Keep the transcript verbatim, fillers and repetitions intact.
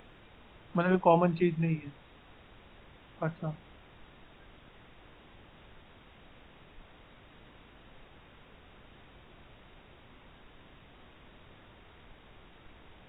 मतलब कॉमन चीज नहीं है। अच्छा